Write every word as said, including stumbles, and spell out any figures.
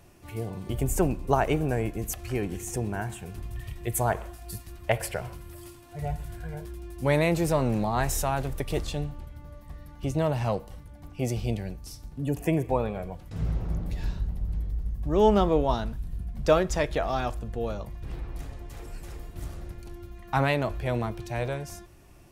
peel. You can still, like, even though it's peel, you can still mash them. It's like just extra. Okay, okay. When Andrew's on my side of the kitchen, he's not a help, he's a hindrance. Your thing's boiling over. Rule number one, don't take your eye off the boil. I may not peel my potatoes,